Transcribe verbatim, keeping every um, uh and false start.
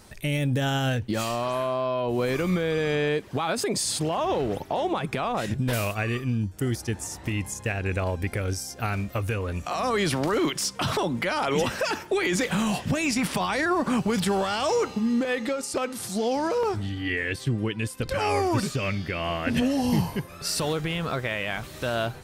And, uh... Yo, wait a minute. Wow, this thing's slow. Oh, my God. No, I didn't boost its speed stat at all because I'm a villain. Oh, he's Roots. Oh, God. Wait, is it... Wait, is he fire with drought? Mega Sunflora? Yes, witness the power Dude. of the sun god. Solar beam? Okay, yeah. The